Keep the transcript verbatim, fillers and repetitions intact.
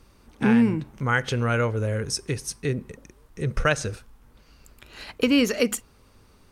and mm. marching right over there. It's, it's in, impressive. It is. It's